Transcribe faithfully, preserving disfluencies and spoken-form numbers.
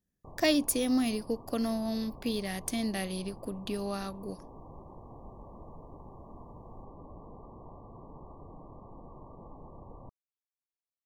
Kayiti emu eri ku kkono w'omupiira ate endala eri ku ddyo waagwo.